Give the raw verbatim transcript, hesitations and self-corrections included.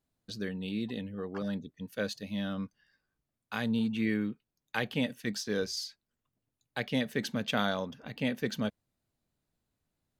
their need and who are willing to confess to him, I need you. I can't fix this. I can't fix my child. I can't fix my